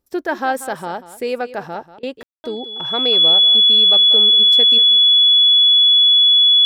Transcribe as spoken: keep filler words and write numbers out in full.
वस्तुतः सः सेवकः एकः तु अहमेव इति वक्तुम् इच्छति।